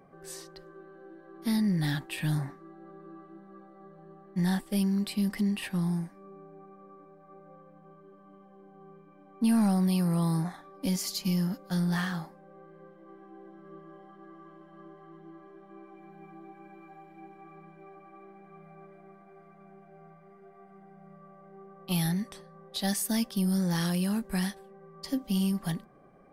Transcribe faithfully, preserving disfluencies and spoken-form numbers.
relaxed and natural. Nothing to control. Your only role is to allow. And just like you allow your breath to be what